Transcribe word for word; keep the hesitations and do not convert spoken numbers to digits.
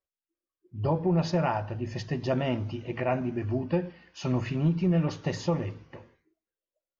Dopo una serata di festeggiamenti e grandi bevute, sono finiti nello stesso letto.